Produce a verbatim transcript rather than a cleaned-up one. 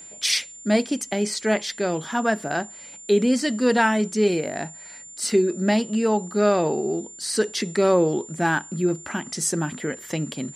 Make it a stretch goal. However, it is a good idea to make your goal such a goal that you have practiced some accurate thinking.